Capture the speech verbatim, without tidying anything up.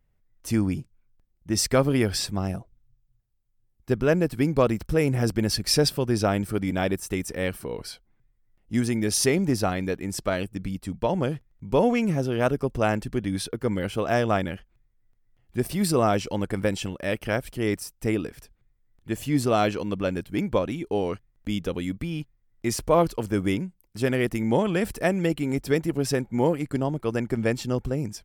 TUI. Discover your smile. The blended wing-bodied plane has been a successful design for the United States Air Force. Using the same design that inspired the B two bomber, Boeing has a radical plan to produce a commercial airliner. The fuselage on a conventional aircraft creates tail lift. The fuselage on the blended wing body, or B W B, is part of the wing, generating more lift and making it twenty percent more economical than conventional planes.